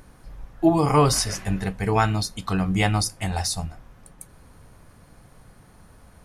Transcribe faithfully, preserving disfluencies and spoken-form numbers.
Hubo roces entre peruanos y colombianos en la zona.